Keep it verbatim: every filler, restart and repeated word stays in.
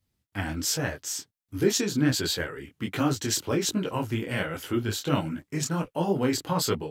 and sets. This is necessary because displacement of the air through the stone is not always possible.